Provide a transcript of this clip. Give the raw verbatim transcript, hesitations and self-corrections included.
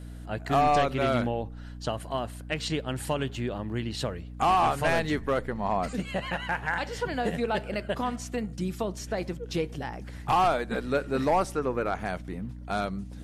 I couldn't oh, take no. it anymore. So I've, I've actually unfollowed you. I'm really sorry. Oh, man, you. you've broken my heart. I just want to know if you're like in a constant default state of jet lag. Oh, the, the last little bit I have been. Um,